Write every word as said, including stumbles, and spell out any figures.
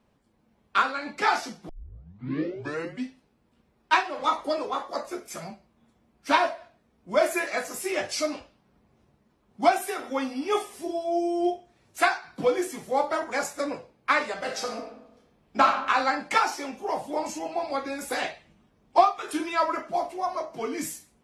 Alankas baby. I know what one what what's it some. Try where's it as a see a chum. Where's it when you fool? Tap police for arrest them. I bet you. Now Alankas and Croft one so more than say. Opportunity I report to my police.